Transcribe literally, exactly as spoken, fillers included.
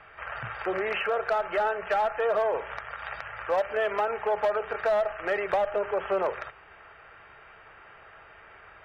तुम ईश्वर का ज्ञान चाहते हो तो अपने मन को पवित्र कर मेरी बातों को सुनो।